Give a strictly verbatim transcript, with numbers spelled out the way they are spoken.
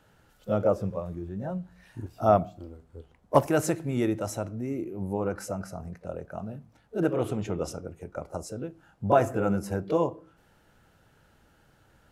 Շնորհակալություն պարոն Գյուժինյան։ Պատկերացրեք մի երիտասարդի, որը քսան քսանհինգ տարեկան է, դեպրոսում ինչ-որ դասագրքեր կարդացել է, բայց դրանից հետո